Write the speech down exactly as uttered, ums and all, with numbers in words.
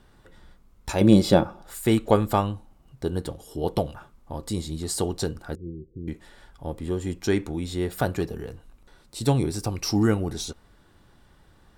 台面下非官方的那种活动啊，哦，进行一些搜证，还是去哦，比如说去追捕一些犯罪的人。其中有一次他们出任务的时候，